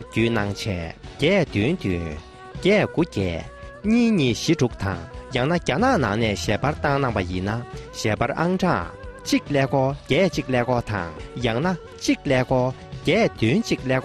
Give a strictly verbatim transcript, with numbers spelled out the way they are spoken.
巨囊切解短短解骨解你你西竹汤让那加拿大呢写把当那把伊呢写把安扎จิกแล้วก็แก่จิกแล้วก็ทางอย่างนะจิกแล้วก็แก่短จิกแล้ว